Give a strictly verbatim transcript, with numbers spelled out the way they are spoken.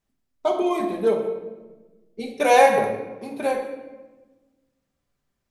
Tá bom, entendeu? Entrega, entrega.